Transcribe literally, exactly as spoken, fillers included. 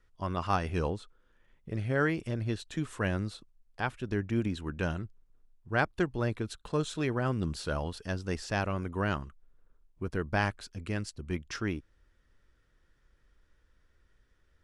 on the high hills, and Harry and his two friends, after their duties were done, wrapped their blankets closely around themselves as they sat on the ground, with their backs against a big tree.